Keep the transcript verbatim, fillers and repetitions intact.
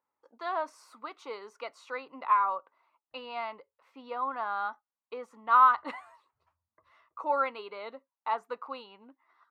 the switches get straightened out, and Fiona is not coronated as the queen.